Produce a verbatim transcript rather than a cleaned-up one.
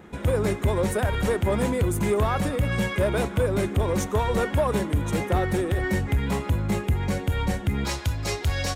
Били коло церкви, бо не міг співати, тебе били коло школи, бо не міг читати.